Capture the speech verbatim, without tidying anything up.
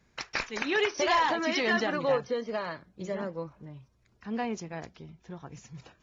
네, 이효리 씨가 제가 그러면 일단 부르고 지연 씨가 이전하고 네. 간간히 제가 이렇게 들어가겠습니다.